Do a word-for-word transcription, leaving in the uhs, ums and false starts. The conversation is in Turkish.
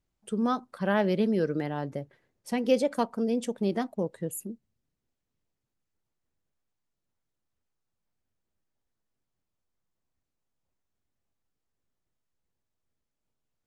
Duruma karar veremiyorum herhalde. Sen gelecek hakkında en çok neyden korkuyorsun?